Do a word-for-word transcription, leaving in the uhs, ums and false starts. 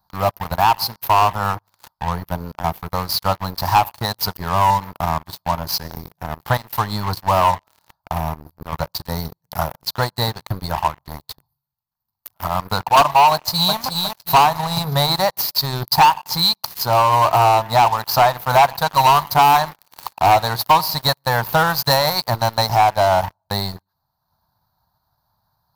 grew up with an absent father, or even uh, for those struggling to have kids of your own, um, just want to say um, praying for you as well. Um, know that today uh, it's a great day, but can be a hard day too. Um, the Guatemala team finally made it to Tactique, so um, yeah, we're excited for that. It took a long time. Uh, they were supposed to get there Thursday, and then they had uh, they